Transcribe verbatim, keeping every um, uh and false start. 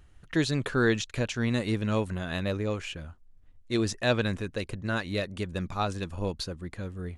Doctors encouraged Katerina Ivanovna and Alyosha. It was evident that they could not yet give them positive hopes of recovery.